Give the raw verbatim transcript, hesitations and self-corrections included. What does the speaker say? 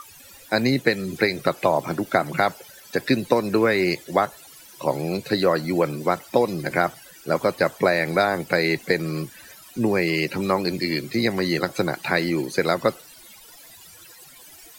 อันนี้เป็นเพลงตัดต่อพันธุกรรมครับจะขึ้นต้นด้วยวรรคของทยอยยวนวรรคต้นนะครับแล้วก็จะแปลงร่างไปเป็นหน่วยทำนองอื่นๆที่ยังมีลักษณะไทยอยู่เสร็จแล้วก็